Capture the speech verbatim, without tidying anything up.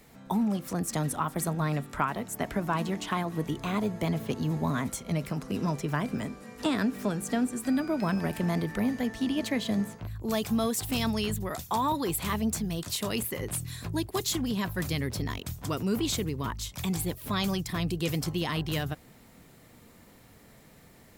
Only Flintstones offers a line of products that provide your child with the added benefit you want in a complete multivitamin. And Flintstones is the number one recommended brand by pediatricians. Like most families, we're always having to make choices. Like, what should we have for dinner tonight? What movie should we watch? And is it finally time to give in to the idea of a